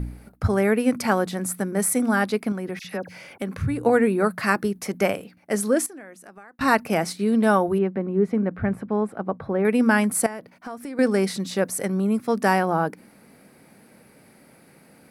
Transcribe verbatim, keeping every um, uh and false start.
Polarity Intelligence, The Missing Logic in Leadership, and pre-order your copy today. As listeners of our podcast, you know we have been using the principles of a polarity mindset, healthy relationships, and meaningful dialogue